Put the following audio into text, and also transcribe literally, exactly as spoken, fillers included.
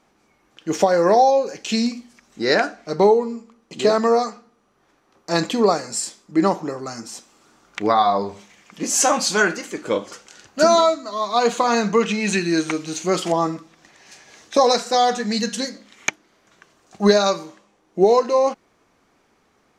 You fire a roll, a key, yeah, a bone, a yeah. camera, and two lens, binocular lens. Wow, this sounds very difficult. No, no, I find pretty easy this, this first one. So let's start immediately. We have Waldo.